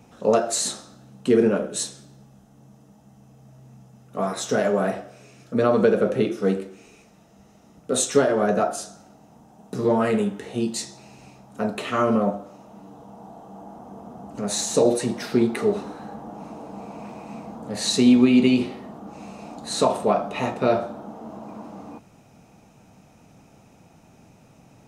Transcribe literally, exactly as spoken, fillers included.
Let's give it a nose. Ah, oh, straight away. I mean, I'm a bit of a peat freak, but straight away that's briny peat and caramel and a salty treacle, a seaweedy, soft white pepper.